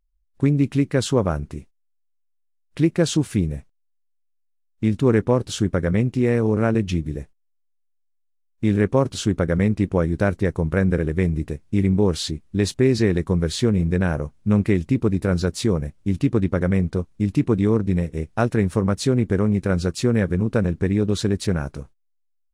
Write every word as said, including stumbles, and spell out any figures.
Quindi clicca su Avanti. Clicca su Fine. Il tuo report sui pagamenti è ora leggibile. Il report sui pagamenti può aiutarti a comprendere le vendite, i rimborsi, le spese e le conversioni in denaro, nonché il tipo di transazione, il tipo di pagamento, il tipo di ordine e altre informazioni per ogni transazione avvenuta nel periodo selezionato.